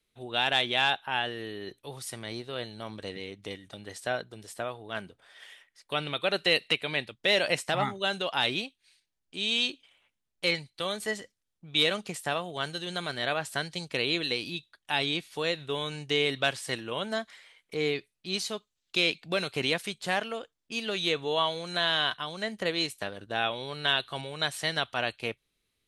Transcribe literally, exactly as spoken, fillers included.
jugar allá al... Uh, se me ha ido el nombre de, del donde está, donde estaba jugando. Cuando me acuerdo te, te comento, pero estaba Ajá. jugando ahí y entonces vieron que estaba jugando de una manera bastante increíble y ahí fue donde el Barcelona eh, hizo que, bueno, quería ficharlo y lo llevó a una, a una entrevista, ¿verdad? Una, como una cena para que